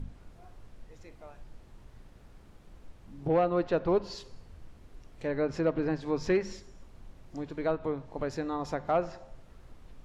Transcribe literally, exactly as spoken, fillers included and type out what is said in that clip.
Boa noite a todos. Quero agradecer a presença de vocês. Muito obrigado por comparecer na nossa casa.